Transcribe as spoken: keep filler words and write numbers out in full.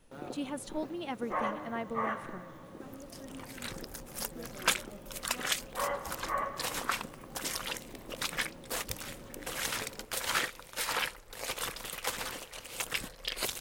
She has told me everything, and I believe her.